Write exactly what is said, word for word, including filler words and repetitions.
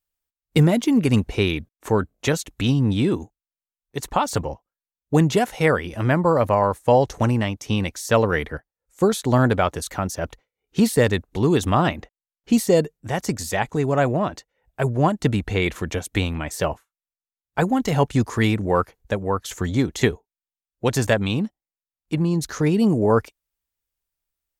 Imagine getting paid for just being you. It's possible. When Jeff Harry, a member of our Fall twenty nineteen Accelerator, first learned about this concept, he said it blew his mind. He said, "That's exactly what I want. I want to be paid for just being myself." I want to help you create work that works for you too. What does that mean? It means creating work